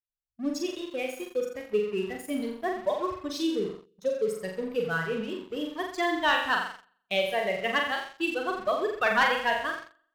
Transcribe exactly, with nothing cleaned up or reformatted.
मुझे एक ऐसे पुस्तक विक्रेता से मिलकर बहुत खुशी हुई जो पुस्तकों के बारे में बेहद जानकार था। ऐसा लग रहा था कि वह बहुत पढ़ा लिखा था।